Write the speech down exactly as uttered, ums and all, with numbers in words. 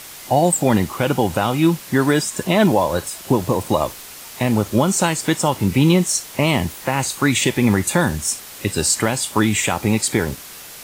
All for an incredible value your wrists and wallets will both love. And with one-size-fits-all convenience and fast free shipping and returns, it's a stress-free shopping experience.